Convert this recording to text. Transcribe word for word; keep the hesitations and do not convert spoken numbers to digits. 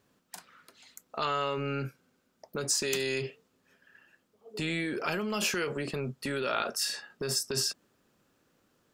Um, let's see. Do you? I'm not sure if we can do that. This this.